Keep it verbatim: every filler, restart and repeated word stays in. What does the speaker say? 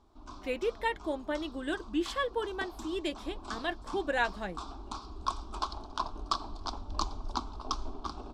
Credit card কোম্পানিগুলোর বিশাল পরিমাণ ফি দেখে আমার খুব রাগ হয়।